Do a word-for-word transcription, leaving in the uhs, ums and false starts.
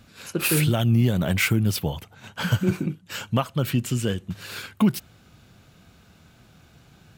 Flanieren, ein schönes Wort. Macht man viel zu selten. Gut.